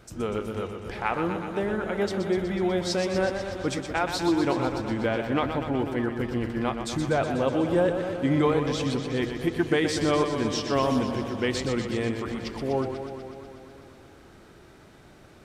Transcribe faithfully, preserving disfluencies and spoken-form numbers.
The, the pattern there, I guess, would maybe be a way of saying that, but you absolutely don't have to do that. If you're not comfortable with finger picking, if you're not to that level yet, you can go ahead and just use a pick. Pick your bass note, then strum, then pick your bass note again for each chord.